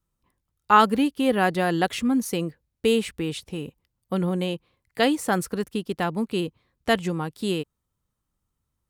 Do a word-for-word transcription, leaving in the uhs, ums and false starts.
آگرے کے راجا لکشمن سنگھ پیش پیش تھے انہوں نے کئی سنسکرت کی کتابوں کے ترجمہ کیے ۔